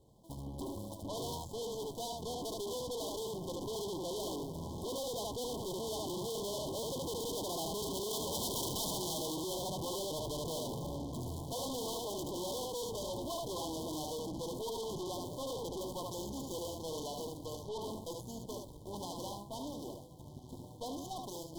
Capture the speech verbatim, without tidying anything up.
También aprendí